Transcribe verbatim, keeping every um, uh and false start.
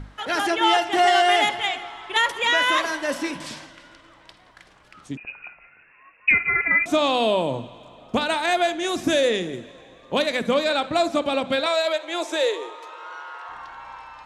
Gracias, mi gente. Gracias. Un beso grande, sí. sí. So, para Even Music. Oye, que se oiga el aplauso para los pelados de Even Music.